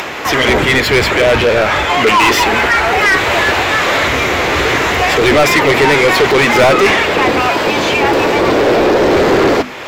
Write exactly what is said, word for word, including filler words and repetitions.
Orecchini sulle spiagge, era bellissimo. Sono rimasti qualche negozio autorizzati.